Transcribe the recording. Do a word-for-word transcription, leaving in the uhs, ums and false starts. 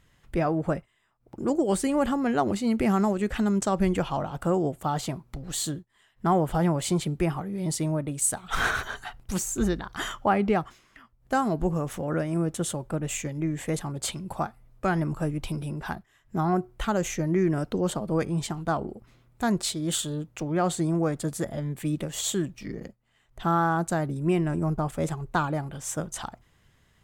不要误会，如果我是因为他们让我心情变好，那我就看他们照片就好啦。可是我发现不是，然后我发现我心情变好的原因是因为 Lisa 不是啦，歪掉。当然我不可否认，因为这首歌的旋律非常的轻快，不然你们可以去听听看，然后它的旋律呢多少都会影响到我，但其实主要是因为这支 M V 的视觉，它在里面呢用到非常大量的色彩。